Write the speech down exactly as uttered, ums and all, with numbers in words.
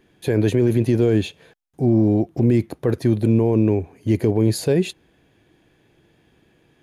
Em dois mil e vinte e dois o, o Mick partiu de nono e acabou em sexto.